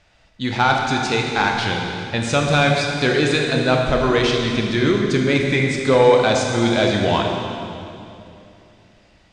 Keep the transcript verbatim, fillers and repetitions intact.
You have to take action, and sometimes there isn't enough preparation you can do to make things go as smooth as you want.